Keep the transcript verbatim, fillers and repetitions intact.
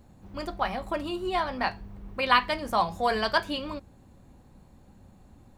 มึงจะปล่อยให้คนเหี้ยๆมันแบบไปรักกันอยู่สองคนแล้วก็ทิ้งมึง